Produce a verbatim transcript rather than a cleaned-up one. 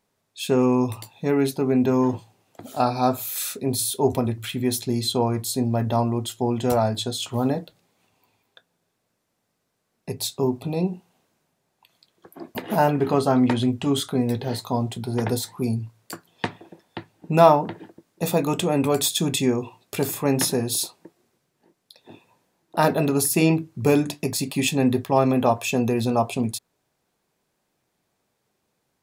So here is the window. I have opened it previously, so it's in my downloads folder. I'll just run it. It's opening, and because I'm using two screens, it has gone to the other screen. Now if I go to Android Studio Preferences, and under the same build, execution and deployment option, there is an option which